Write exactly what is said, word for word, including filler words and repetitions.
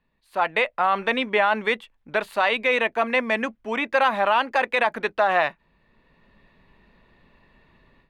ਸਾਡੇ ਆਮਦਨੀ ਬਿਆਨ ਵਿੱਚ ਦਰਸਾਈ ਗਈ ਰਕਮ ਨੇ ਮੈਨੂੰ ਪੂਰੀ ਤਰ੍ਹਾਂ ਹੈਰਾਨ ਕਰਕੇ ਰੱਖ ਦਿੱਤਾ ਹੈ।